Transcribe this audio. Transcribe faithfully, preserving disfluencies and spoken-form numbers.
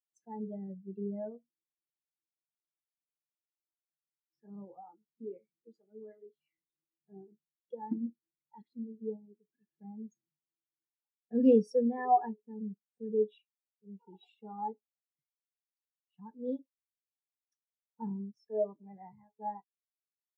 It's kind of video. So, um, here, here's something where we, uh, done action video with our friends. Okay, so now I found the footage where he shot, shot me. Um, so I'm gonna have that